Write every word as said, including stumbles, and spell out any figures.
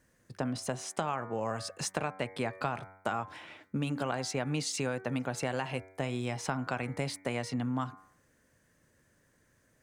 tämmöistä Star Wars-strategiakarttaa, minkälaisia missioita, minkälaisia lähettäjiä, sankarin testejä sinne mahtuu.